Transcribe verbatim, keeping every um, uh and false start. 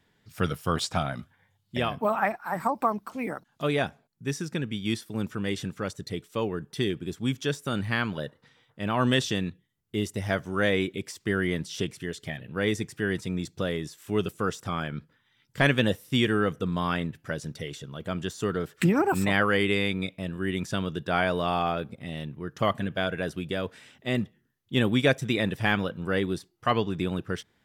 for the first time. Yeah. And, well, I, I hope I'm clear. Oh, yeah. This is going to be useful information for us to take forward, too, because we've just done Hamlet, and our mission is to have Ray experience Shakespeare's canon. Ray is experiencing these plays for the first time, kind of in a theater of the mind presentation. Like I'm just sort of Beautiful. narrating and reading some of the dialogue, and we're talking about it as we go. And, you know, we got to the end of Hamlet, and Ray was probably the only person